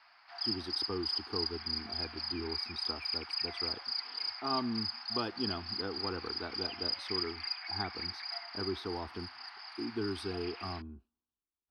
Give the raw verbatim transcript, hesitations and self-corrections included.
he was exposed to COVID and had to deal with some stuff. That's that's right. Um, but you know, uh, whatever. That that that sort of happens every so often. There's a um,